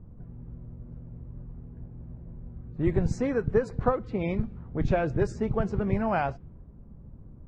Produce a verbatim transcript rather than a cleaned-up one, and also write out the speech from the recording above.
So you can see that this protein, which has this sequence of amino acids,